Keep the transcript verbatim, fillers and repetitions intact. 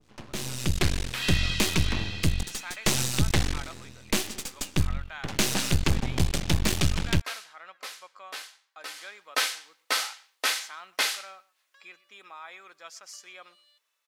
सारे ठाड़ होगले ढालटा धारण पूर्वक अंजलिबद्ध भूत्वा शांतिकर कीर्ति मायुर्जश्रियम